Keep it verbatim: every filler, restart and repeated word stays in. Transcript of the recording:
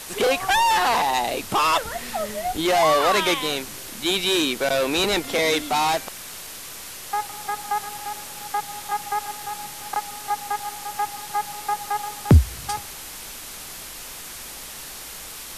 Big hey, pop! Yo, what a good game. G G, bro. Me and him carried five.